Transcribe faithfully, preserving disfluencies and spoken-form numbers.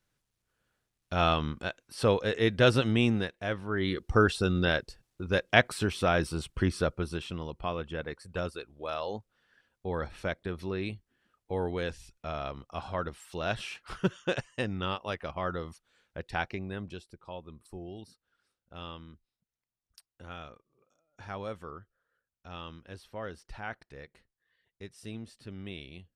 Um, so it doesn't mean that every person that that exercises presuppositional apologetics does it well or effectively or with um, a heart of flesh and not like a heart of attacking them just to call them fools. Um, uh, however, um, as far as tactic, it seems to me